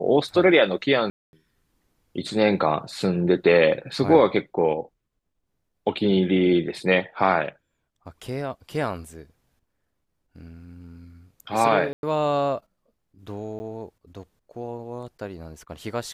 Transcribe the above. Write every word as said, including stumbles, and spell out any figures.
オーストラリアのキアンいちねんかん住んでて、そはい。こは結構お気に入りですね。はい。あ、ケア、ケアンズ。うーん。それはい。は、どう、どこあたりなんですかね。東